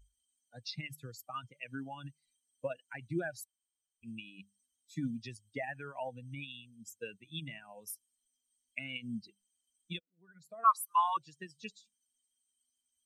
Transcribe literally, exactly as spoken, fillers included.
a chance to respond to everyone, but I do have in me to just gather all the names, the the emails, and you know we're going to start off small, just as just